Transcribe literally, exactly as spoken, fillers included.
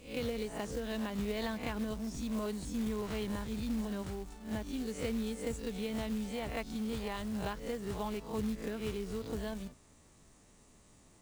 Hélène et sa sœur Emmanuelle incarneront Simone Signoret et Marilyn Monroe. Mathilde Seigner s'est bien amusée à taquiner Yann Barthès devant les chroniqueurs et les autres invités.